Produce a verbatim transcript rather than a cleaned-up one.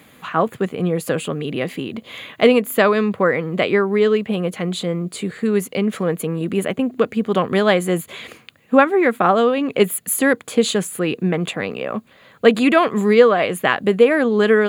health within your social media feed. I think it's so important that you're really paying attention to who is influencing you, because I think what people don't realize is whoever you're following is surreptitiously mentoring you. Like, you don't realize that, but they are literally